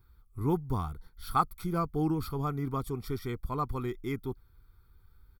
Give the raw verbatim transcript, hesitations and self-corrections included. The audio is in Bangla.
রোববার সাতক্ষীরা পৌরসভা নির্বাচন শেষে ফলাফলে এ তথ্য